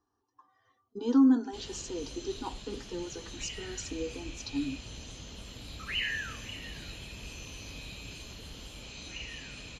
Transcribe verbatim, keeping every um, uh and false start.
Needleman later said he did not think there was a conspiracy against him.